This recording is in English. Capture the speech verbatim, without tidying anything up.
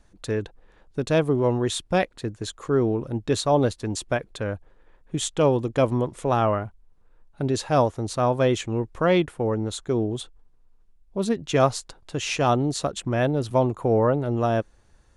that everyone respected this cruel and dishonest inspector who stole the government flour, and his health and salvation were prayed for in the schools. Was it just to shun such men as Von Koren and Liev?